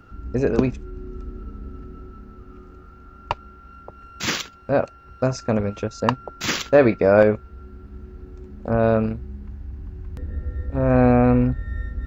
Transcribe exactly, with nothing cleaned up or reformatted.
Is it that we've... Oh, that's kind of interesting. There we go. Um... Um...